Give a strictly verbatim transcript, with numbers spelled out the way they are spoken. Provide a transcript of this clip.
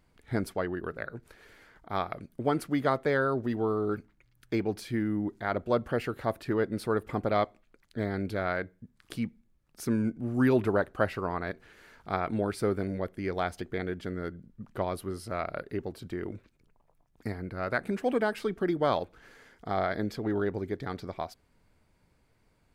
hence why we were there. Uh, once we got there, we were able to add a blood pressure cuff to it and sort of pump it up and uh, keep some real direct pressure on it, uh, more so than what the elastic bandage and the gauze was uh, able to do. And uh, that controlled it actually pretty well uh, until we were able to get down to the hospital.